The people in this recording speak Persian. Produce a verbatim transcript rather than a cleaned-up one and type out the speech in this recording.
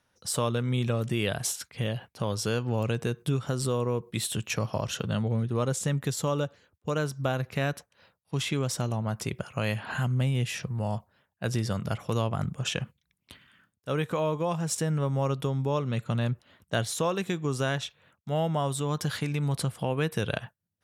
سال میلادی است که تازه وارد دو هزار و بیست و چهار شدیم. امیدوار هستیم که سال پر از برکت، خوشی و سلامتی برای همه شما عزیزان در خداوند باشه. دوری که آگاه هستین و ما رو دنبال میکنیم، در سالی که گذشت ما موضوعات خیلی متفاوتی را